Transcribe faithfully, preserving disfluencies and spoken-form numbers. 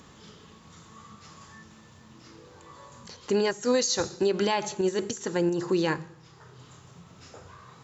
ты меня слышал не блядь не записывай нихуя